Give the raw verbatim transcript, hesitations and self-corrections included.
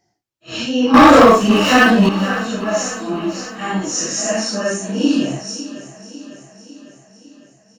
He modeled the academy after West Point, and its success was immediate.